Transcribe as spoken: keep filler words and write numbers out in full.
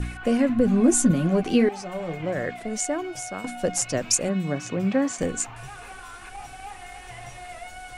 They have been listening with ears all alert for the sound of soft footsteps and rustling dresses.